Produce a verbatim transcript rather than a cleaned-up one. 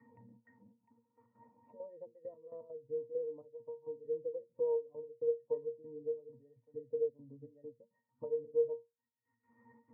তো এখান থেকে আমরা জেন্টের মার্কেট পারফরমেন্স দেখে নিতে পারি। তো আমরা দেখতে পাচ্ছি পরবর্তী ইন্ডিয়ান মার্কেট বিয়ারিশ ট্রেন্ডে দিতে পারি এবং দুদিন জানিয়েছে মার্কেট নিউট্রাল